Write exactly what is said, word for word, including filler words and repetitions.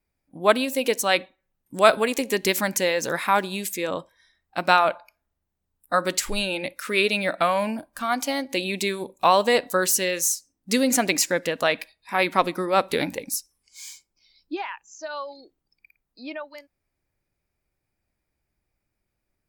what do you think it's like? What What do you think the difference is, or how do you feel about or between creating your own content that you do all of it versus doing something scripted, like how you probably grew up doing things? Yeah. So, you know, when